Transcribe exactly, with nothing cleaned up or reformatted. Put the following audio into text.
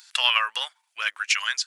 Tolerable, Weg rejoins.